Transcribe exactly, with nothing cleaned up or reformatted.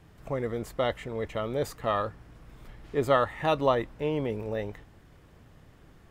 point of inspection, which on this car is our headlight aiming link.